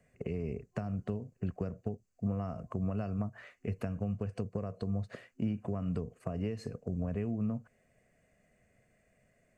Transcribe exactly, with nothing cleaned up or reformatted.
eh, tanto el cuerpo como, la, como el alma están compuestos por átomos, y cuando fallece o muere uno,